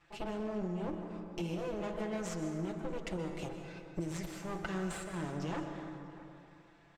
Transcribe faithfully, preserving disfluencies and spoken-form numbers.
kiramu nnyo era endagala zonna ku bitooke ne zifuuka nsanja